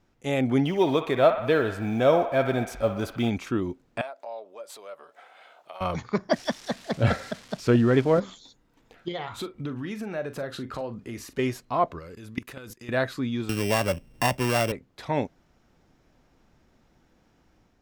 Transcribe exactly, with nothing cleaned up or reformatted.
And when you will look it up, there is no evidence of this being true at all whatsoever. Um, so you ready for it? Yeah. So the reason that it's actually called a space opera is because it actually uses a lot of operatic tone.